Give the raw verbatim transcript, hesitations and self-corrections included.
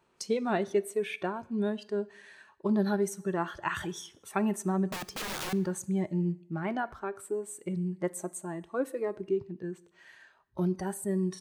Thema ich jetzt hier starten möchte. Und dann habe ich so gedacht, ach, ich fange jetzt mal mit einem Thema an, das mir in meiner Praxis in letzter Zeit häufiger begegnet ist. Und das sind